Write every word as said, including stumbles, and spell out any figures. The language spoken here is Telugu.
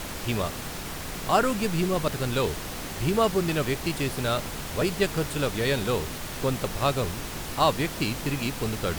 బీమా ఆరోగ్య బీమా పథకంలో బీమా పొందిన వ్యక్తి చేసిన వైద్య ఖర్చుల వ్యయంలో కొంత భాగం ఆ వ్యక్తి తిరిగి పొందుతాడు.